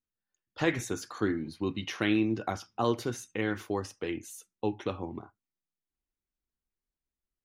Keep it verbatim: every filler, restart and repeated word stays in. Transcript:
Pegasus crews will be trained at Altus Air Force Base, Oklahoma.